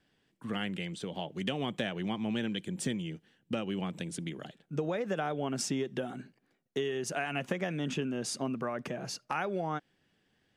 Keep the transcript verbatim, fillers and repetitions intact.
grind games to a halt. We don't want that. We want momentum to continue, but we want things to be right. The way that I want to see it done is, and I think I mentioned this on the broadcast, I want